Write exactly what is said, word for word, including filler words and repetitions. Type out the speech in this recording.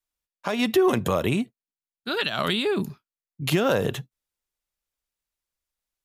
How you doing, buddy? Good, how are you? Good.